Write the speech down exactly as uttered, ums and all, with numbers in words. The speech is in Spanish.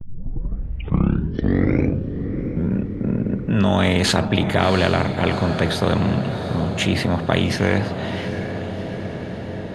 no es aplicable al, al contexto de muchísimos países.